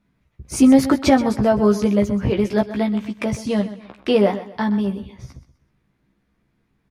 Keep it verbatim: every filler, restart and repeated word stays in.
Si no escuchamos la voz de las mujeres, la planificación queda a medias.